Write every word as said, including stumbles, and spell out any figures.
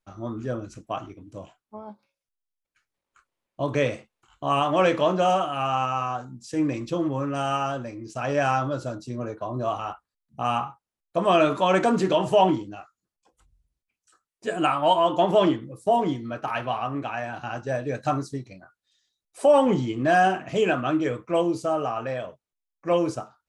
我唔知係咪十八頁咁多。哦。OK， 啊，我哋講咗啊，聖靈充滿啊，靈洗啊，咁啊，上次我哋講咗嚇啊，咁啊，我哋今次講方言啦。即係嗱，我我講方言，方言唔係大話咁解啊嚇，即係呢個 tongue speaking 啊。方言咧，希臘文叫做 glossa laleo，glossa